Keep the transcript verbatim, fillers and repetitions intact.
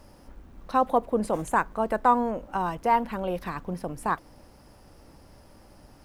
เข้าพบคุณสมศักดิ์ก็จะต้องเอ่อแจ้งทางเลขาคุณสมศักดิ์